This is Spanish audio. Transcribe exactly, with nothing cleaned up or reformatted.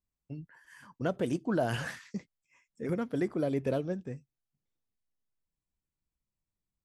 Un- una película. Es una película, literalmente.